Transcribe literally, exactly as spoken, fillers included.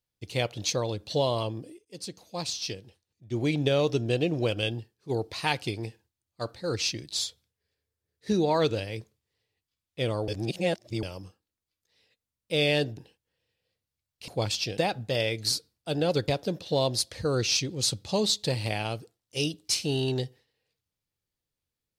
to Captain Charlie Plumb. It's a question. Do we know the men and women who are packing our parachutes? Who are they? And are we them? And question. That begs another. Captain Plumb's parachute was supposed to have eighteen